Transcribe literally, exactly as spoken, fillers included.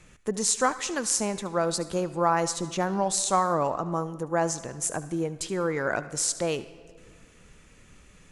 The destruction of Santa Rosa gave rise to general sorrow among the residents of the interior of the state.